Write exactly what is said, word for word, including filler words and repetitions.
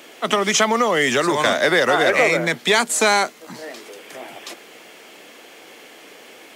Ma te lo diciamo noi, Gianluca, Sono... è vero, è vero. È in piazza